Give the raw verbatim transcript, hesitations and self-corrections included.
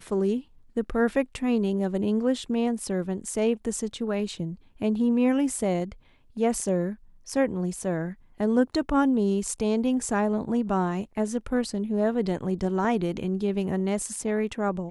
Thankfully, the perfect training of an English manservant saved the situation, and he merely said, "Yes, sir, certainly, sir," and looked upon me standing silently by as a person who evidently delighted in giving unnecessary trouble.